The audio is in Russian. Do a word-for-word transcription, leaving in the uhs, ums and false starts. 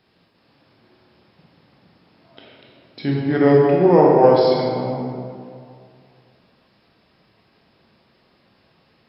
Температура Васина.